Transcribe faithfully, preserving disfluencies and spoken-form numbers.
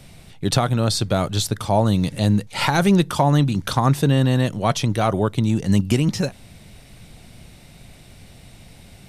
You're talking to us about just the calling and having the calling, being confident in it, watching God work in you, and then getting to that